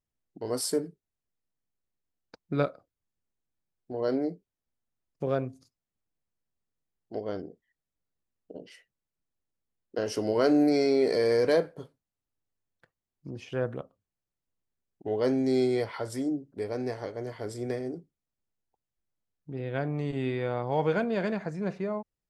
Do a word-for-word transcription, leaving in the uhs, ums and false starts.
ممثل. لا. مغني. مغني. مغني. ماشي. ماشي مغني. آه راب. مش راب، لا. مغني حزين، بيغني أغاني حزينة يعني. بيغني. هو بيغني اغاني حزينه فيها.